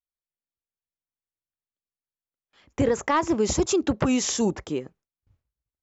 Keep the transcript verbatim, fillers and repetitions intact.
ты рассказываешь очень тупые шутки